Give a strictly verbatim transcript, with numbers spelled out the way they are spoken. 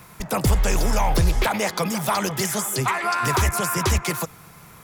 Putain de fauteuil roulant, de nique ta mère comme Ivar le désossé. Des faits de société qu'il faut